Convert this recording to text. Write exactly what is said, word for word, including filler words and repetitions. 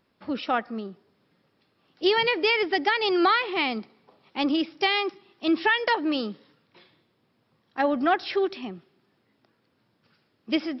who shot me. Even if there is a gun in my hand and he stands in front of me, I would not shoot him. This is